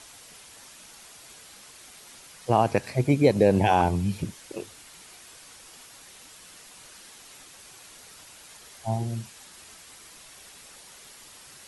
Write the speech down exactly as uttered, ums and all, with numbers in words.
เราอาจจะแค่ขี้เกียจเดินทางอ๋อ